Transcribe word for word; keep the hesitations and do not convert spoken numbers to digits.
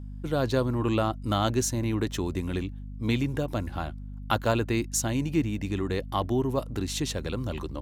രാജാവിനോടുള്ള നാഗസേനയുടെ ചോദ്യങ്ങളിൽ മിലിന്ദ പൻഹ അക്കാലത്തെ സൈനികരീതികളുടെ അപൂർവ ദൃശ്യശകലം നൽകുന്നു.